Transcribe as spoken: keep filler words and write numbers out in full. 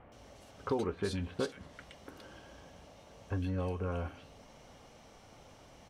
quarter fitting stick and the old uh,